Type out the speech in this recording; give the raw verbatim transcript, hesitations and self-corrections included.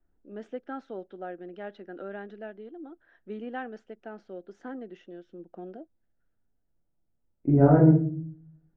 Meslekten soğuttular beni gerçekten. Öğrenciler değil ama veliler meslekten soğuttu. Sen ne düşünüyorsun bu konuda? Yani